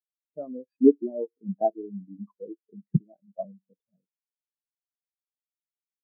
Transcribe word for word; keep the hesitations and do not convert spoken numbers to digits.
Kirmes, Schnittlauch und Datteln liegen kreuz und quer im Baum verteilt.